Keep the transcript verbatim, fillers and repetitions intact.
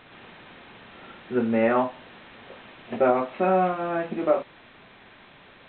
the male. About, uh, I think about